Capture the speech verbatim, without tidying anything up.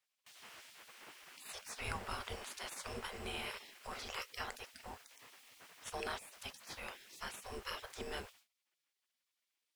Situé au bord d'une station balnéaire au Villa Art déco, son architecture façon bar d'immeuble